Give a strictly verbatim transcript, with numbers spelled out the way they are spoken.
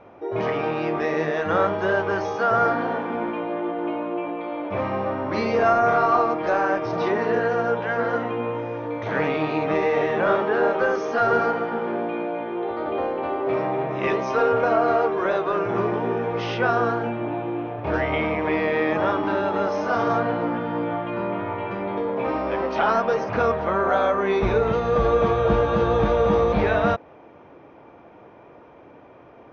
Dreaming under the sun, we are all God's children. Dreaming under the sun, it's a love revolution. Dreaming under the sun, the time has come for our reunion.